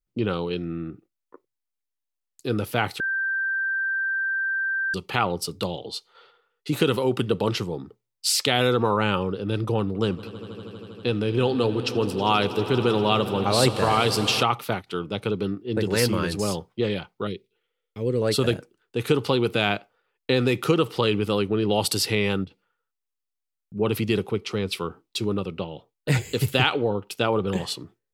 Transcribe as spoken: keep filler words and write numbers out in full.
you know, in in the factory of pallets of dolls. He could have opened a bunch of them, scattered them around, and then gone limp. And they don't know which one's live. There could have been a lot of like, like surprise that. and shock factor that could have been into like the scene as well. Yeah, yeah, right. I would have liked so that. So they, they could have played with that. And they could have played with it, like when he lost his hand, what if he did a quick transfer to another doll? If that worked, that would have been awesome.